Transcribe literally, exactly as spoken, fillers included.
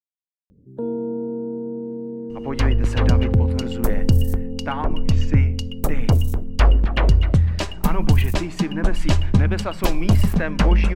A podívejte se, David potvrzuje, tam jsi ty. Ano Bože, ty jsi v nebesích, nebesa jsou místem Božího